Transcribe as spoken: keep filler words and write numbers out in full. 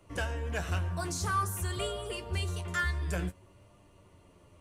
deine Hand und schaust so lieb mich an. Dann